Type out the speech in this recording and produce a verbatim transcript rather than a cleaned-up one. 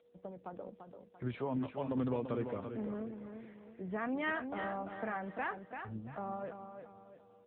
Úplne padol, padol. Když on, on nominoval Tarika. Mm-hmm. Za mňa uh, Franta. Mm-hmm. Uh,